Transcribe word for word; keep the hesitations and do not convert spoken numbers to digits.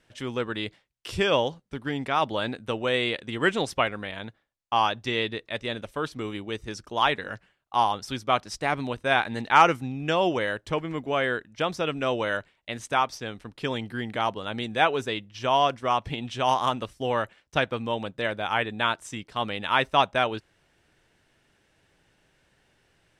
Statue of Liberty kill the Green Goblin the way the original Spider-Man uh, did at the end of the first movie with his glider. Um, so he's about to stab him with that, and then out of nowhere, Tobey Maguire jumps out of nowhere and stops him from killing Green Goblin. I mean, that was a jaw-dropping, jaw-on-the-floor type of moment there that I did not see coming. I thought that was